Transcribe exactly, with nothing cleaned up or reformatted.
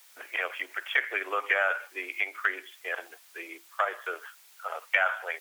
you know, if you particularly look at the increase in the price of uh, gasoline